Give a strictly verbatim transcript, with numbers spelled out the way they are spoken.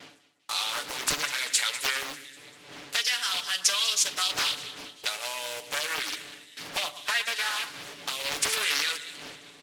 啊，你这边还有强奸。大家好，杭州神宝岛。然后 Barry。哦，嗨，大家。